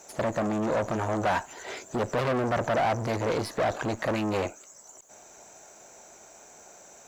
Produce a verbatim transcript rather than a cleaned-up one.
इस तरह का मेन्यू ओपन होगा। ये पहले नंबर पर आप देख रहे हैं, इस पे आप क्लिक करेंगे।